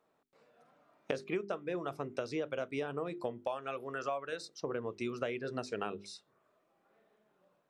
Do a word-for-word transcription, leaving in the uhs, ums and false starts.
Escriu també una fantasia per a piano i compon algunes obres sobre motius d'aires nacionals.